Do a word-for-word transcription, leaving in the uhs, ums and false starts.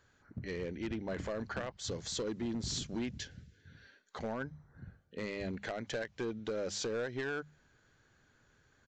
and eating my farm crops of soybeans, wheat, corn, and contacted uh, Sarah here